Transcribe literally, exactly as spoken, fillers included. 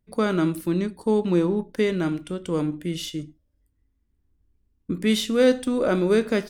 kwa na mfuniko mweupe na mtoto wa mpishi. Mpishi wetu ameweka